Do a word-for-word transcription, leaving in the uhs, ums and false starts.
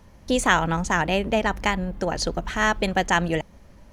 พี่สาวน้องสาวได้ได้รับการตรวจสุขภาพเป็นประจำอยู่แล้ว